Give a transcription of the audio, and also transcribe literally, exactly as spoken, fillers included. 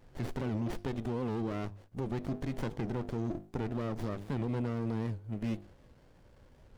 že strelil už päť gólov a vo veku tridsaťpäť rokov predvádza fenomenálne vy,